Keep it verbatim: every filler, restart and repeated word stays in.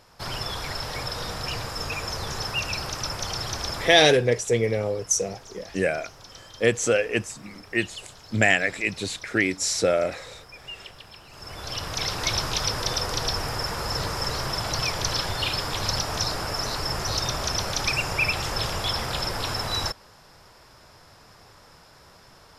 Yeah, the next thing you know, it's uh, yeah, yeah, it's uh, it's it's manic. It just creates. Uh...